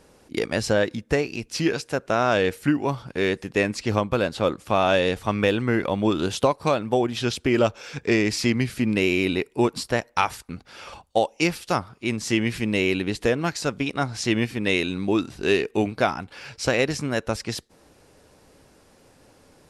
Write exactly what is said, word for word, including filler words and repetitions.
Jamen altså, i dag tirsdag, der øh, flyver øh, det danske håndboldlandshold fra, øh, fra Malmø og mod øh, Stockholm, hvor de så spiller øh, semifinale onsdag aften. Og efter en semifinale, hvis Danmark så vinder semifinalen mod øh, Ungarn, så er det sådan, at der skal